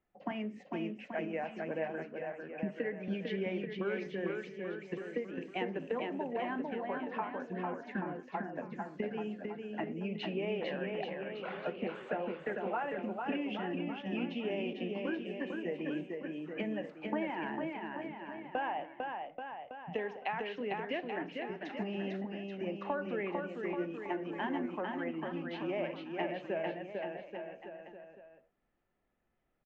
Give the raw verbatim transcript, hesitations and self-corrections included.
plain speech, I guess, whatever, whatever, considered the U G A versus the city. And the buildable land report talks in those terms, talks about the city and the U G A area. Okay, so there's a lot of confusion. U G A includes the city in this plan, but there's actually a difference between the incorporated city and the unincorporated U G A. And it's a